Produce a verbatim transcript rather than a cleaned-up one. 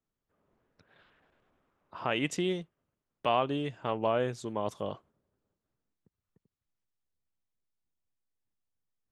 Haiti, Bali, Hawaii, Sumatra.